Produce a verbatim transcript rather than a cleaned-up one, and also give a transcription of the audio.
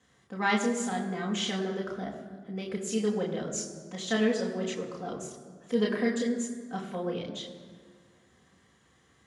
The rising sun now shone on the cliff, and they could see the windows, the shutters of which were closed, through the curtains of foliage.